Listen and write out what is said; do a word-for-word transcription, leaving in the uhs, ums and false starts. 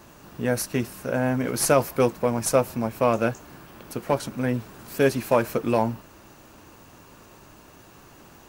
Yes, Keith, um, it was self-built by myself and my father. It's approximately thirty-five foot long.